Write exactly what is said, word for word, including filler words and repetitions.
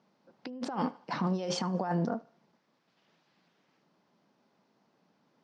殡葬行业相关的。